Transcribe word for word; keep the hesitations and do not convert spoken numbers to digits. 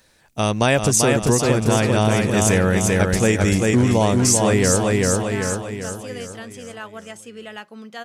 Uh, my episode, uh, my episode of Brooklyn Nine-Nine is airing. I played the Oolong Slayer.